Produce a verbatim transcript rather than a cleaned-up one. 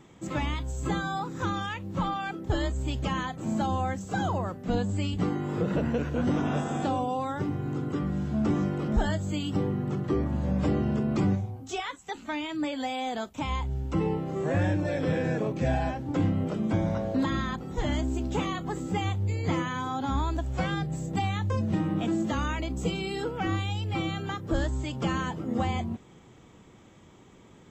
Scratch so hard, poor pussy got sore. Sore pussy. Sore pussy. Just a friendly little cat. Friendly little cat. My pussy cat was sitting out on the front step. It started to rain and my pussy got wet.